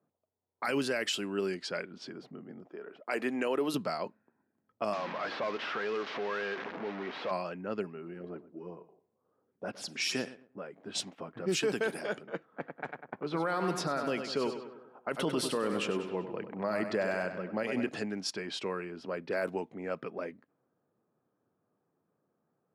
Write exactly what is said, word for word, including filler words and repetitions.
I was actually really excited to see this movie in the theaters. I didn't know what it was about. Um, I saw the trailer for it when we saw another movie. I was like, whoa, that's some shit. Like, there's some fucked up shit that could happen. It was around the time, like, so I've told this story on the show before, but like my dad, like my Independence Day story is my dad woke me up at like